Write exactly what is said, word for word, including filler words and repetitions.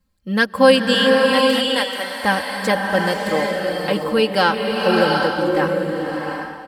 ꯅꯈꯣꯏꯗꯤ ꯅꯊꯟ ꯅꯊꯟꯇ ꯆꯠꯄ ꯅꯠꯇ꯭ꯔꯣ ꯑꯩꯈꯣꯏꯒ ꯍꯧꯔꯝꯗꯕꯤꯗ꯫